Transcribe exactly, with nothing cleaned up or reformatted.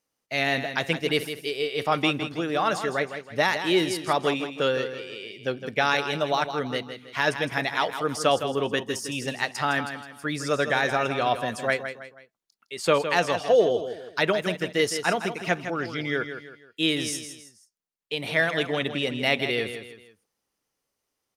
And I think that if if I'm being completely honest here, right, that is probably the the, the guy in the locker room that has been kind of out for himself a little bit this season at times, freezes other guys out of the offense, right? So as a whole, I don't think that this, I don't think that Kevin Porter Junior is inherently going to be a negative